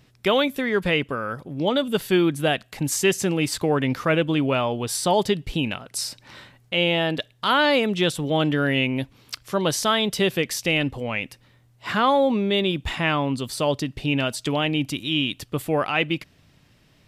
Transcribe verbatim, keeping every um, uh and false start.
Going through your paper, one of the foods that consistently scored incredibly well was salted peanuts. And I am just wondering, from a scientific standpoint, how many pounds of salted peanuts do I need to eat before I become...